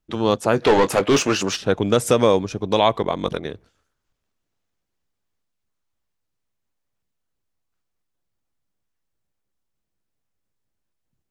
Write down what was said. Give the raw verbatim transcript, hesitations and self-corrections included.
انتوا ما اتساعدتوا ما اتساعدتوش، مش مش هيكون ده السبب او مش هيكون ده العقب عامة يعني.